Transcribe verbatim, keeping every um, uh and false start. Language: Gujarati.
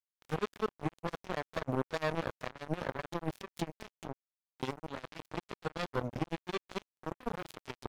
મોટા અને અસામાન્ય અવાજો વિશે ચિંતિત છું. એવું લાગે છે કે તમે ગંભીર રીતે કંઈક ખોટું હોઈ શકે છે.